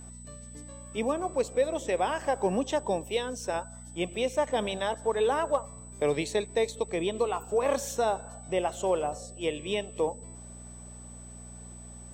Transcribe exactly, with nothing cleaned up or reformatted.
Y bueno, pues Pedro se baja con mucha confianza y empieza a caminar por el agua. Pero dice el texto que viendo la fuerza de las olas y el viento,